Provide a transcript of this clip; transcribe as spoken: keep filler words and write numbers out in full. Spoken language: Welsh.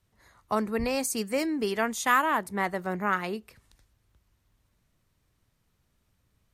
Ond wnes i ddim byd ond siarad, medda fy nhraed.